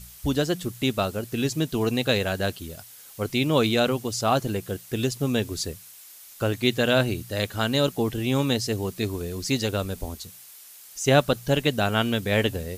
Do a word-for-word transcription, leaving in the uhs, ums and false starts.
पूजा से छुट्टी पाकर तिलिस्म तोड़ने का इरादा किया और तीनों अय्यारों को साथ लेकर तिलिस्म में घुसे। कल की तरह ही तहखाने और कोठरियों में से होते हुए उसी जगह में पहुंचे। स्याह पत्थर के दालान में बैठ गए